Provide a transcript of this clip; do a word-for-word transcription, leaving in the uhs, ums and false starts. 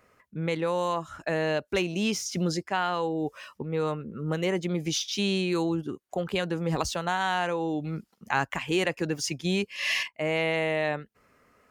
melhor uh, playlist musical, a minha maneira de me vestir, ou com quem eu devo me relacionar, ou a carreira que eu devo seguir. É...